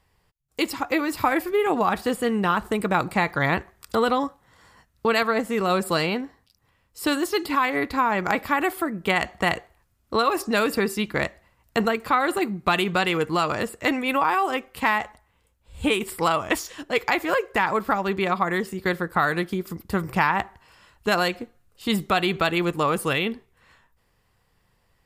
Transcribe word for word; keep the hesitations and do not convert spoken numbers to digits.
it's it was hard for me to watch this and not think about Cat Grant a little whenever I see Lois Lane. So this entire time, I kind of forget that Lois knows her secret. And, like, Kara's, like, buddy-buddy with Lois. And meanwhile, like, Cat hates Lois. Like, I feel like that would probably be a harder secret for Kara to keep from, from Cat. That, like, she's buddy-buddy with Lois Lane.